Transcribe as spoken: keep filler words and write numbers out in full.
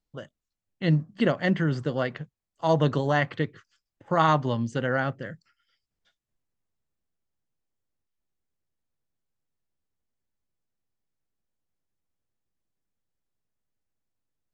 and, you know, enters the, like, all the galactic problems that are out there.